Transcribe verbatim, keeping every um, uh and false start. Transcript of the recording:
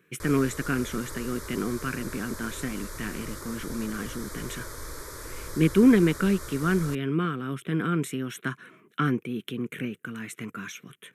niistä noista kansoista, joiden on parempi antaa säilyttää erikoisominaisuutensa. Me tunnemme kaikki vanhojen maalausten ansiosta antiikin kreikkalaisten kasvot.